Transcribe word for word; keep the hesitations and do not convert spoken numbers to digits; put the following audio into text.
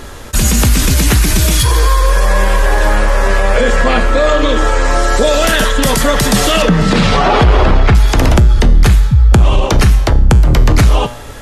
Espartanos, qual é a sua profissão?